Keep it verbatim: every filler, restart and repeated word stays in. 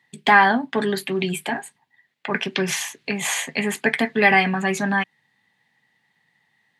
visitado por los turistas, porque pues es, es espectacular, además hay zona